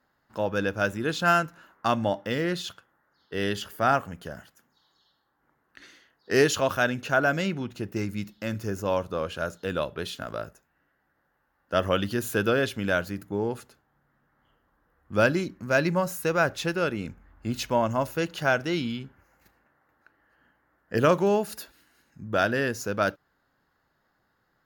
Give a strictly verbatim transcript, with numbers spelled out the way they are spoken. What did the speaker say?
قابل پذیرشند، اما عشق عشق فرق میکرد. عشق آخرین کلمه ای بود که دیوید انتظار داشت از الا بشنود. در حالی که صدایش میلرزید گفت ولی ولی ما سه بچه داریم، هیچ به آنها فکر کرده ای؟ الا گفت بله سه بچه